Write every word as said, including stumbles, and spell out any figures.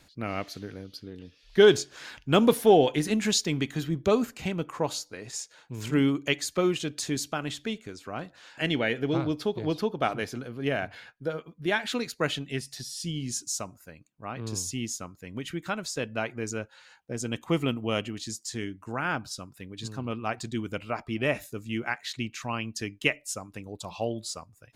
No, absolutely, absolutely. Good. Number four is interesting because we both came across this mm-hmm. through exposure to Spanish speakers, right? Anyway, we'll, ah, we'll talk. Yes. We'll talk about this. Yeah, the the actual expression is to seize something, right? Mm. To seize something, which we kind of said like there's a there's an equivalent word which is to grab something, which is mm. kind of like to do with the rapidez of you actually trying to get something or to hold something.